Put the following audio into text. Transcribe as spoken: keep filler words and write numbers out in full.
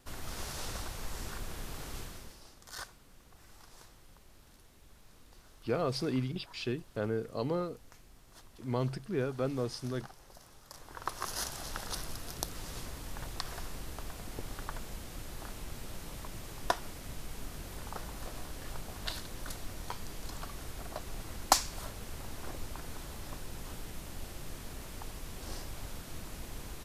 Ya aslında ilginç bir şey. Yani ama mantıklı ya. Ben de aslında